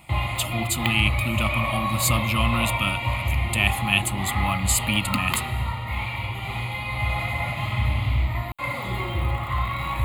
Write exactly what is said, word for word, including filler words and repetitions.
totally clued up on all the subgenres, but death metal's one, speed metal.